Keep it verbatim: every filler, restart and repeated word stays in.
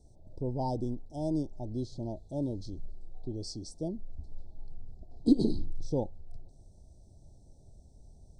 providing any additional energy to the system. So